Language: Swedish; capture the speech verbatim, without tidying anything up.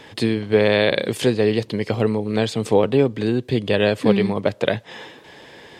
Du eh, friar ju jättemycket hormoner som får dig att bli piggare, får mm. dig att må bättre.